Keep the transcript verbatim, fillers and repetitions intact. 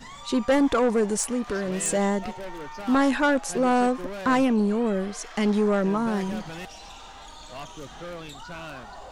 She bent over the sleeper and said, "My heart's love, I am yours, and you are mine." Off to a curling time.